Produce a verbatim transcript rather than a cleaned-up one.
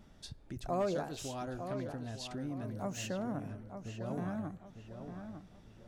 between oh, the surface yes. water oh, coming yes. from that stream and, oh, and sure. the, oh, the sure. well water. Oh, sure.